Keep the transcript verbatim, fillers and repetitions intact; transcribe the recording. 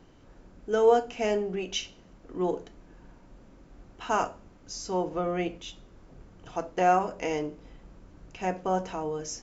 Lower Kent Ridge Road, Parc Sovereign Hotel and Keppel Towers